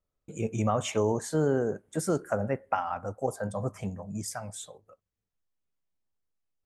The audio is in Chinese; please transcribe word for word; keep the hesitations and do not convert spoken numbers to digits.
羽羽毛球是就是可能在打的过程中是挺容易上手的。